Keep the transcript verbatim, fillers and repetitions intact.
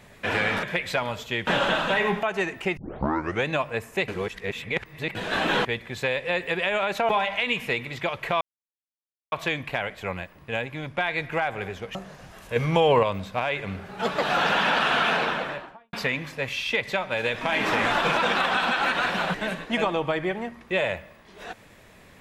Pick someone stupid. They will budget that kids. They're not. They're thick. Because they're. So buy anything if it's got a cartoon character on it. You know, you give them a bag of gravel if it's got. They're morons. I hate them. They're paintings. They're shit, aren't they? They're paintings. You got a little baby, haven't you? Yeah.